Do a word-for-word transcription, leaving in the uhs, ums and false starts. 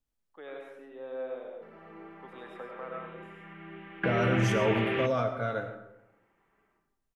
Conhece é, os Lençóis Maranhenses? Cara, já ouvi falar, cara.